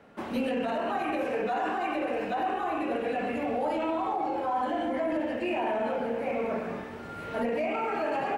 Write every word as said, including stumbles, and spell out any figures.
நீங்கள் பலமாயிட்டவர்கள் பலமாயிட்டவர்கள் பலமாயிட்டவர்கள் அப்படின்னு ஓயாம உங்க காதல முழங்குறதுக்கு யாராவது ஒரு தேவைப்படும். அந்த தேவைப்படுறதால